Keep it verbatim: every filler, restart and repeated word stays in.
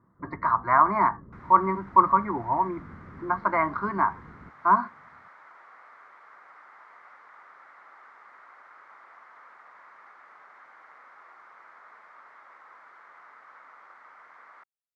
มันจะกลับแล้วเนี่ยคนยังคนเขาอยู่เพราะว่ามีนักแสดงขึ้นอ่ะฮะ